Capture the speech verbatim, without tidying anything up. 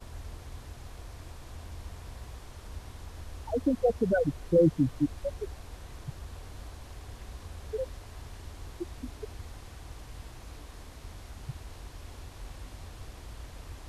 I think that's about as close as you can get.